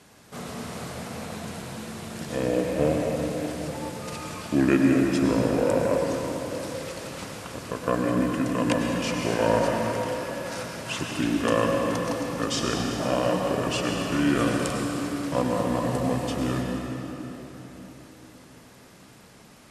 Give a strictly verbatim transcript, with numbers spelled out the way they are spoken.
Mulai dari jerawat, katakan ini kita nanti sekolah setingkat S M A atau S M P yang anak-anak remaja